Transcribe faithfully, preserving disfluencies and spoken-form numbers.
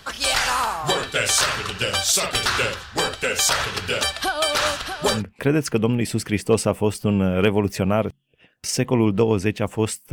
Credeți că Domnul Iisus Hristos a fost un revoluționar? Secolul douăzeci a fost